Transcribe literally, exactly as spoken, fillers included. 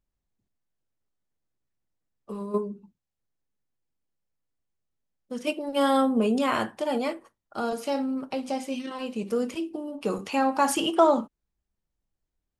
Ừ, tôi thích ờ, mấy nhà tức là nhá, ờ, xem anh trai Say Hi thì tôi thích kiểu theo ca sĩ cơ.